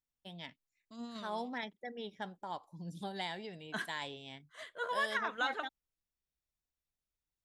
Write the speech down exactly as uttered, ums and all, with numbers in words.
เองอ่ะอืเขามมักจะมีคำตอบของเขาแล้วอยู่ในใจไงแล้วเขาเออก็ถามเราทเขาแค่ต้อง